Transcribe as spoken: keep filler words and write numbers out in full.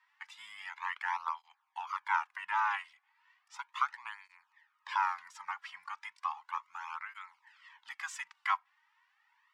ที่รายการเราออกอากาศไปได้สักพักหนึ่งทางสำนักพิมพ์ก็ติดต่อกลับมาเรื่องลิขสิทธิ์กับ